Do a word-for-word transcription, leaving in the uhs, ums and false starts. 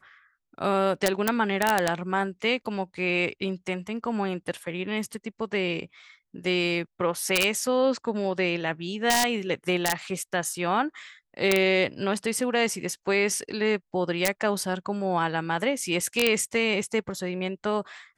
ah, de alguna manera alarmante, como que intenten como interferir en este tipo de, de procesos, como de la vida y de la de la gestación. Eh, no estoy segura de si después le podría causar como a la madre, si es que este, este procedimiento